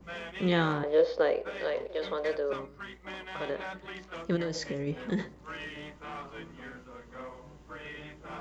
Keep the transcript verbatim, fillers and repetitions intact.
Yeah, just like like just wanted to call that even though it's scary